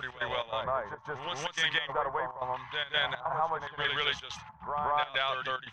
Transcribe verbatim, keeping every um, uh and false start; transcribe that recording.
pretty well all night. Just, just once the game got away from them, then, then how much they really, really just grind out thirty,